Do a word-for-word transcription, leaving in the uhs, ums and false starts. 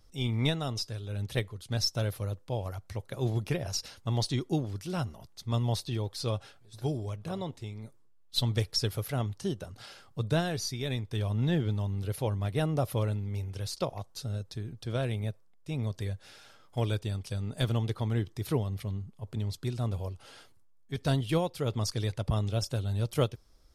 Ingen anställer en trädgårdsmästare för att bara plocka ogräs. Man måste ju odla något. Man måste ju också vårda någonting som växer för framtiden. Och där ser inte jag nu någon reformagenda för en mindre stat. Ty- tyvärr ingenting åt det hållet egentligen, även om det kommer utifrån från opinionsbildande håll. Utan jag tror att man ska leta på andra ställen. Jag tror att